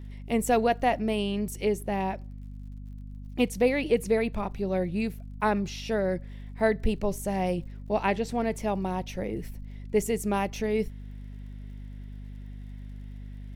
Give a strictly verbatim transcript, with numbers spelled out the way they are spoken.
And so what that means is that it's very, it's very popular. You've, I'm sure, heard people say, well, I just want to tell my truth. This is my truth.